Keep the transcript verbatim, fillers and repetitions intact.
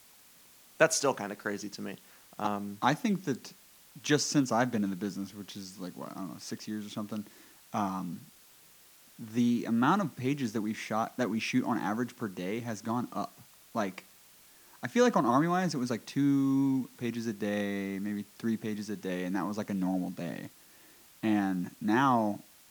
That's still kind of crazy to me. Um, I think that just since I've been in the business, which is like, what, I don't know, six years or something, um, the amount of pages that we shot that we shoot on average per day has gone up. Like, I feel like on Armywise it was like two pages a day, maybe three pages a day, and that was like a normal day. And now